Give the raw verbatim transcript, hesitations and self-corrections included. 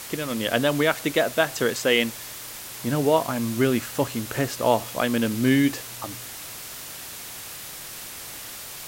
Get on you. And then we have to get better at saying, you know what, I'm really fucking pissed off. I'm in a mood. I'm